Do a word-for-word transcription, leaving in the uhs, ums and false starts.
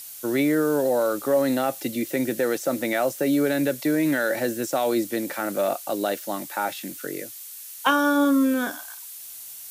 career or growing up, did you think that there was something else that you would end up doing, or has this always been kind of a, a lifelong passion for you? Um,